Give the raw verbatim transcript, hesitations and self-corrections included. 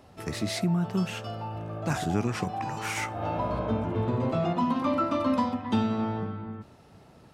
Θέση σήματος Τάσος Ρωσόπουλος.